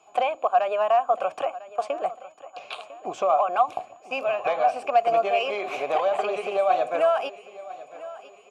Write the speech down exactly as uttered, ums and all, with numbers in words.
tres, pues ahora llevarás otros tres posibles. Usoa. ¿O no? Sí, pero además es que me tengo que ir. Que te voy a permitir sí, que vaya, pero... No, y...